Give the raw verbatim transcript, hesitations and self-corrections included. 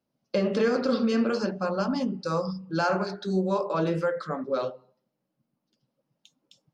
Entre otros miembros del Parlamento, largo estuvo Oliver Cromwell.